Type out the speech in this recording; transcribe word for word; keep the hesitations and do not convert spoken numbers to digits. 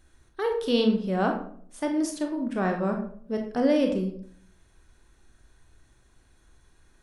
I came here, said Mister Hoopdriver, with a lady.